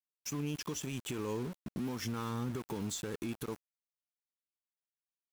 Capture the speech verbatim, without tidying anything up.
Sluníčko svítilo, možná dokonce i trochu